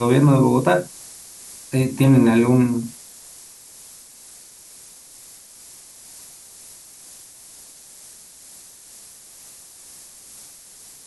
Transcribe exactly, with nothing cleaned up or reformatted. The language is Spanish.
gobierno de Bogotá, eh, ¿tienen algún...